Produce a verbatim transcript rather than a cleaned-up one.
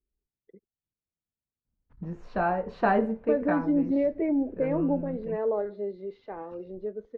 De chá, chás Mas hoje em impecáveis. dia tem, mu- Eu tem não algumas, né, tenho. lojas de chá. Hoje em dia você